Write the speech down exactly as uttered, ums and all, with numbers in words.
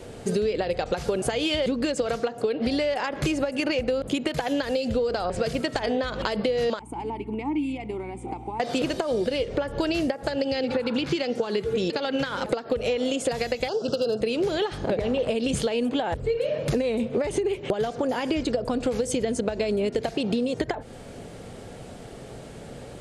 Duit lah dekat pelakon. Saya juga seorang pelakon. Bila artis bagi rate tu, kita tak nak nego tau. Sebab kita tak nak ada masalah di kemudian hari, ada orang rasa tak puas hati. Kita tahu rate pelakon ni datang dengan credibility dan quality. Kalau nak pelakon A-list lah katakan, kita kena terima lah. Yang ni A-list lain pula. Sini. Ni, where sini. Walaupun ada juga kontroversi dan sebagainya, tetapi Dini tetap